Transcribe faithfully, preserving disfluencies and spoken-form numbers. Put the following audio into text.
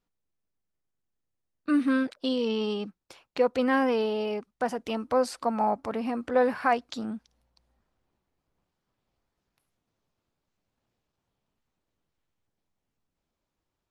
Ujú. ¿Y qué opina de pasatiempos como, por ejemplo, el hiking?